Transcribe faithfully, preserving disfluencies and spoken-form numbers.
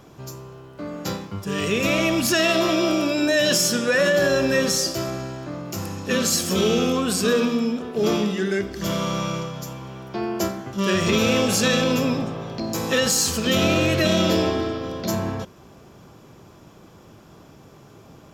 Heimsinn is Wellness, is Frohsinn Unglück. Der Heimsinn is Frieden.